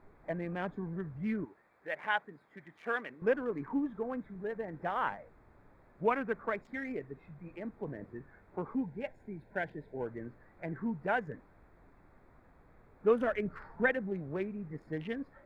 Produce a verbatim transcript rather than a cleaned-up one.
and the amount of review that happens to determine literally who's going to live and die. What are the criteria that should be implemented for who gets these precious organs and who doesn't? Those are incredibly weighty decisions